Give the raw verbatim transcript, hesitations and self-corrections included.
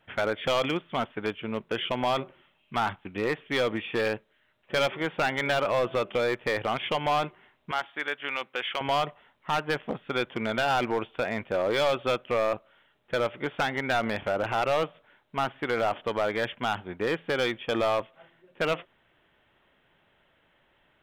فرا چالوس مسیر جنوب به شمال محدوده سیاویشه. ترافیک سنگین در آزادراه تهران شمال مسیر جنوب به شمال حد فاصله تونل البرز تا انتهای آزادراه. ترافیک سنگین در محور هراز مسیر رفت و برگشت محدوده سرایی چلاف. ترافیک